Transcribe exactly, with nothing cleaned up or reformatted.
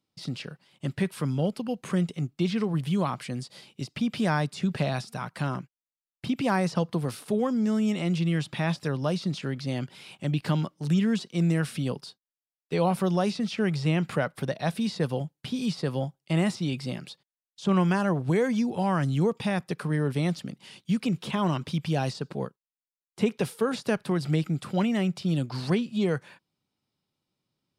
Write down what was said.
licensure and pick from multiple print and digital review options is P P I two pass dot com. P P I has helped over four million engineers pass their licensure exam and become leaders in their fields. They offer licensure exam prep for the F E Civil, P E Civil, and S E exams. So no matter where you are on your path to career advancement, you can count on P P I support. Take the first step towards making twenty nineteen a great year